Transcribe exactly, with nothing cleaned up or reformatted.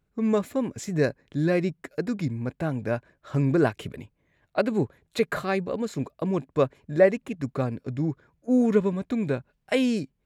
ꯃꯐꯝ ꯑꯁꯤꯗ ꯂꯥꯏꯔꯤꯛ ꯑꯗꯨꯒꯤ ꯃꯇꯥꯡꯗ ꯍꯪꯕ ꯂꯥꯛꯈꯤꯕꯅꯤ, ꯑꯗꯨꯕꯨ ꯆꯩꯈꯥꯏꯕ ꯑꯃꯁꯨꯡ ꯑꯃꯣꯠꯄ ꯂꯥꯏꯔꯤꯛꯀꯤ ꯗꯨꯀꯥꯟ ꯑꯗꯨ ꯎꯔꯕ ꯃꯇꯨꯡꯗ ꯑꯩ